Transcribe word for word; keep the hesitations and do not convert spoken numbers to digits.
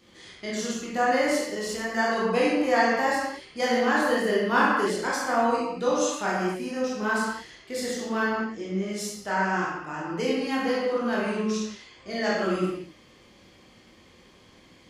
En los hospitales se han dado veinte altas y además desde el martes hasta hoy dos fallecidos más que se suman en esta pandemia del coronavirus en la provincia.